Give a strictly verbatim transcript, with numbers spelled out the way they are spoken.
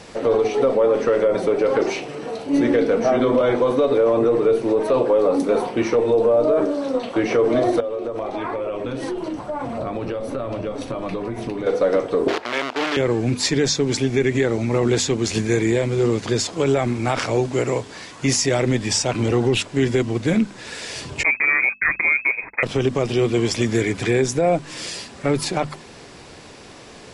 საქართველოში და ყველა ჩვენგანის ოჯახებში სიკეთე მშვიდობა იყოს და დღევანდელ დღეს ულოცა ყველას დღეს ღვთისმშობლობაა და ღვთისმშობლის ძალა და მადლი ფარავდეს ამ ოჯახს და ამ ოჯახის თამადობით სრულიად საქართველოს. მე მგონია რომ უმცირესობის ლიდერი კი არა უმრავლესობის ლიდერია, იმიტომ რომ დღეს ყველამ ნახა უკვე რომ ისი არ მიდის საქმე როგორ სკვირდებოდნენ ქართველი პატრიოტების ლიდერი დღეს და რა ვიცი აქ